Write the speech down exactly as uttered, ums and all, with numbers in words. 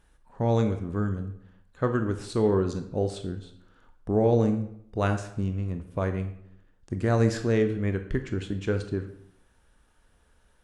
crawling with vermin, covered with sores and ulcers, brawling, blaspheming, and fighting. The galley slaves made a picture suggestive